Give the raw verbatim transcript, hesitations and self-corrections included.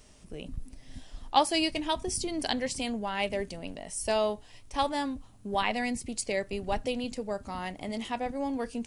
Also, you can help the students understand why they're doing this. So tell them why they're in speech therapy, what they need to work on, and then have everyone working